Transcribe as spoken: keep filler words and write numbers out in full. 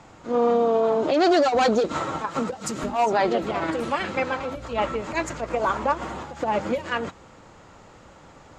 Hmm, ini juga wajib? Nah, enggak juga. Oh, enggak juga. Cuma memang ini dihadirkan sebagai lambang kebahagiaan.